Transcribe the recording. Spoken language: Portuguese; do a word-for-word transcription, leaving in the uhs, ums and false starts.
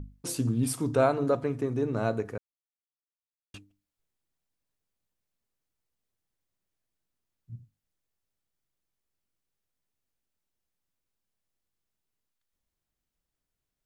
consigo. E escutar não dá pra entender nada, cara.